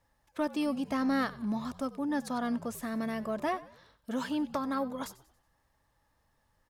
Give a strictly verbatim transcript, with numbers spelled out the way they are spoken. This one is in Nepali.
प्रतियोगितामा महत्त्वपूर्ण चरणको सामना गर्दा रहिम तनाउग्रस्त